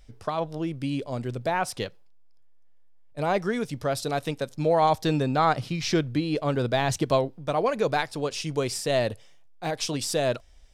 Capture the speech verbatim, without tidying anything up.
probably be under the basket. And I agree with you, Preston. I think that more often than not, he should be under the basket. But, but I want to go back to what Tshiebwe said, actually said